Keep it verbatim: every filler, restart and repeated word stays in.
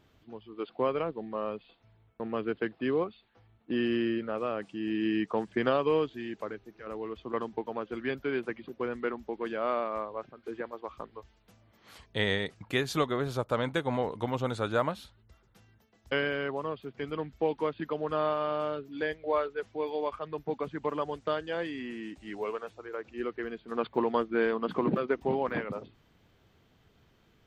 Mossos d'Esquadra con más, con más efectivos. Y nada, aquí confinados y parece que ahora vuelve a soplar un poco más el viento y desde aquí se pueden ver un poco ya bastantes llamas bajando. Eh, ¿Qué es lo que ves exactamente? ¿Cómo, cómo son esas llamas? Eh, bueno, se extienden un poco así como unas lenguas de fuego bajando un poco así por la montaña y, y vuelven a salir aquí lo que viene siendo unas columnas de unas columnas de fuego negras.